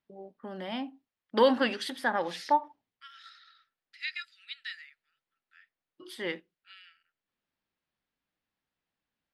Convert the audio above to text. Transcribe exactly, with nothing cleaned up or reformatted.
어 그러네. 넌 그 육십 살 하고 싶어? 아 되게 고민되네 이거 근데. 그치. 음.